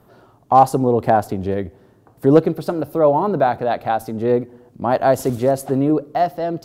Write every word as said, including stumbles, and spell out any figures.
Awesome little casting jig. If you're looking for something to throw on the back of that casting jig, might I suggest the new F M